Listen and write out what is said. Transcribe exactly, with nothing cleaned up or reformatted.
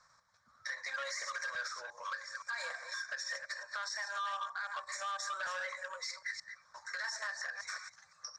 treinta y nueve de diciembre terminó su convenio. Ah, ya, perfecto. Entonces no ha continuado sus labores en el municipio. Gracias, alcalde.